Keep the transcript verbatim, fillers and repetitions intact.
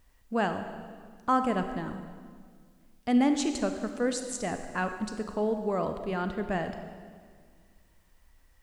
Well, I'll get up now. And then she took her first step out into the cold world beyond her bed.